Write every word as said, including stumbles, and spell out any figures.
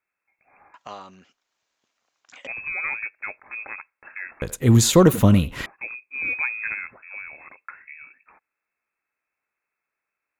Um, it was sort of funny.